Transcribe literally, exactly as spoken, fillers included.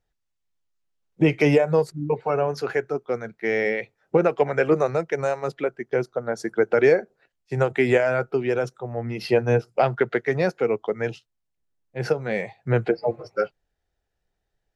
De que ya no solo fuera un sujeto con el que, bueno, como en el uno, ¿no? Que nada más platicas con la secretaria, sino que ya tuvieras como misiones, aunque pequeñas, pero con él. Eso me, me empezó a gustar.